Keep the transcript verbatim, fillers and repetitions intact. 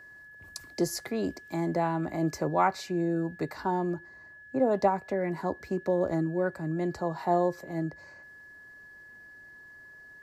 discreet and um, and to watch you become, you know, a doctor and help people and work on mental health and